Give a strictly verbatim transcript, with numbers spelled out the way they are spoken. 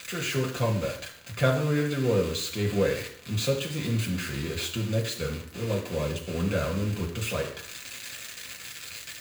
After a short combat, the cavalry of the royalists gave way, and such of the infantry as stood next them were likewise borne down and put to flight.